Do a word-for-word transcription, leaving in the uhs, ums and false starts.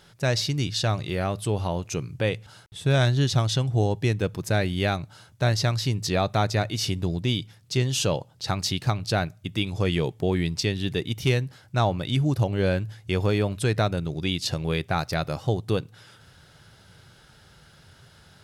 在心理上也要做好准备。虽然日常生活变得不再一样，但相信只要大家一起努力坚守长期抗战，一定会有拨云见日的一天。那我们医护同仁也会用最大的努力成为大家的后盾。